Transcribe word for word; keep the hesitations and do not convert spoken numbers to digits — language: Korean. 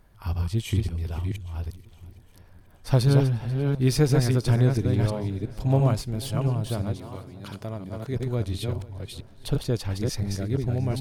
아버지 주일입니다. 사실, 사실 이 세상에서 자녀들이 부모 말씀에 순종하지 않아지고 간단합니다. 크게 두 가지죠. 첫째, 자기 생각이 부모 말씀